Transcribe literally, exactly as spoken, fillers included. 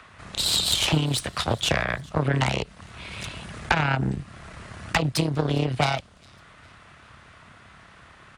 change the culture overnight. Um, I do believe that